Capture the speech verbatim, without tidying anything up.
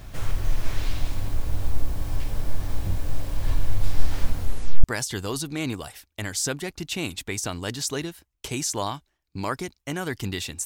Breasts are those of Manulife and are subject to change based on legislative, case law, market, and other conditions.